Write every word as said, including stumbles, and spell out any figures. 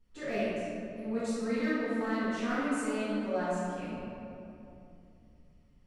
eight, in which the reader will find a charming saying of the last king.